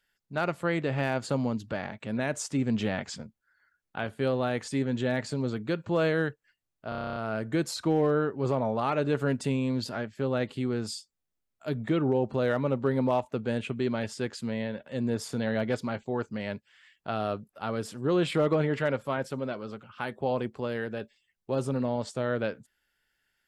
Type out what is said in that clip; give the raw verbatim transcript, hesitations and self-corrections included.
not afraid to have someone's back, and that's Steven Jackson. I feel like Steven Jackson was a good player, uh, good scorer, was on a lot of different teams. I feel like he was a good role player. I'm going to bring him off the bench. He'll be my sixth man in this scenario. I guess my fourth man. Uh, I was really struggling here trying to find someone that was a high-quality player that wasn't an all-star, that